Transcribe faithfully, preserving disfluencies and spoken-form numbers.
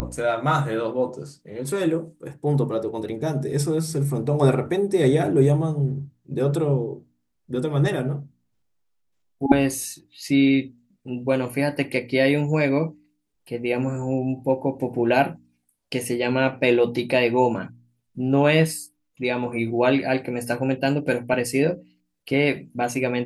O sea, más de dos botes en el suelo, es punto para tu contrincante. Eso es el frontón. O de repente allá lo llaman de otro, de otra manera, ¿no? Pues sí, bueno, fíjate que aquí hay un juego que digamos es un poco popular que se llama pelotica de goma. No es, digamos, igual al que me estás comentando, pero es parecido, que básicamente